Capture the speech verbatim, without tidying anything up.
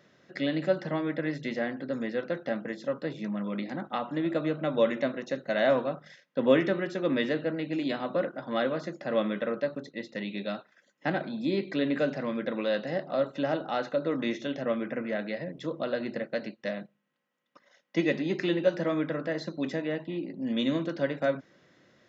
Clinical thermometer is design to the measure the temperature of the human body, है ना। आपने भी कभी अपना बॉडी टेम्परेचर कराया होगा, तो बॉडी टेम्परेचर को मेजर करने के लिए यहाँ पर हमारे पास एक थर्मामीटर होता है कुछ इस तरीके का, है ना। ये क्लिनिकल थर्मामीटर बोला जाता है। और फिलहाल आजकल तो डिजिटल थर्मामीटर भी आ गया है जो अलग ही तरह का दिखता है, ठीक है। तो ये क्लिनिकल थर्मामीटर होता है। इससे पूछा गया कि मिनिमम तो थर्टी फाइव